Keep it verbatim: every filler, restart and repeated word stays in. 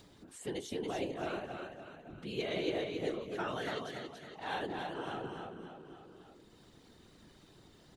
finishing my uh, B A at Yale College, and um,